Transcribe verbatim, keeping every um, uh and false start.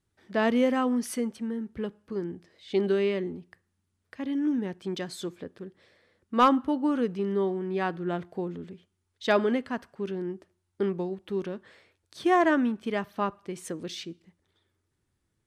dar era un sentiment plăpând și îndoielnic, care nu mi-atingea sufletul. M-am pogorât din nou în iadul alcoolului și am înecat curând, în băutură, chiar amintirea faptei săvârșite.